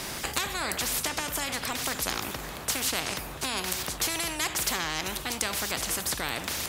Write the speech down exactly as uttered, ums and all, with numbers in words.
Ever. Just step outside your comfort zone. Touché. Mm. Tune in next time, and don't forget to subscribe.